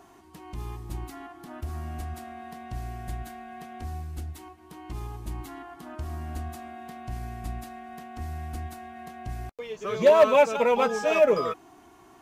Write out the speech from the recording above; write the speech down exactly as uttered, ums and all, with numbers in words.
Я вас провоцирую.